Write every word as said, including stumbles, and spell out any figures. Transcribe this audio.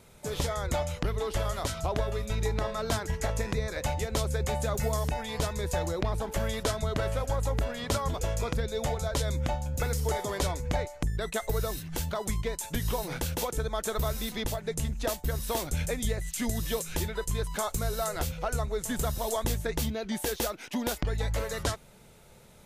Revolution, how what we need in our land. Katendere, you know, say this is war freedom. We say we want some freedom. We say we want some freedom. Go tell the whole of them. Better school they going down. Hey, them can't over down. Can we get the gong? Go tell them I tell them I leave it on the King Champion song. And yes, studio, you know the place called Melana. Along with Zizza Power, me say in a session. Junior spray your every day.